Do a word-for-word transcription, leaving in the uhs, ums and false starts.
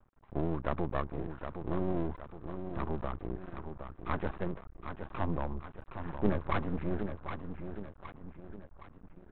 Ooh, double buggies. Ooh, double Ooh, double, double buggies. Double buggies. I just think, I just condoms. I just condoms. You know, why didn't you? You know, why didn't you? You know, why didn't you? You know, why didn't you?